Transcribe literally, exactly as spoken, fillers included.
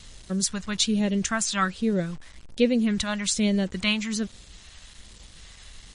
with which he had entrusted our hero, giving him to understand that the dangers of